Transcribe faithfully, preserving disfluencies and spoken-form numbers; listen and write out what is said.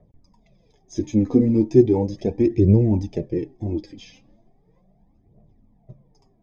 C'est une communauté de handicapés et non-handicapés en Autriche.